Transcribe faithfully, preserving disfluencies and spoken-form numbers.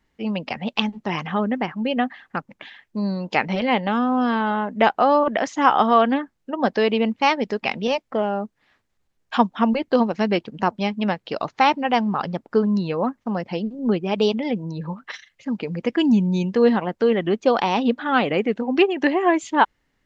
nhưng mình cảm thấy an toàn hơn đó bà, không biết nó, hoặc ừm, cảm thấy là nó ờ, đỡ đỡ sợ hơn á. Lúc mà tôi đi bên Pháp thì tôi cảm giác ờ, không không biết, tôi không phải phân biệt chủng tộc nha, nhưng mà kiểu ở Pháp nó đang mở nhập cư nhiều á, xong rồi thấy người da đen rất là nhiều á. Xong kiểu người ta cứ nhìn nhìn tôi, hoặc là tôi là đứa châu Á hiếm hoi ở đấy thì tôi không biết, nhưng tôi thấy hơi sợ.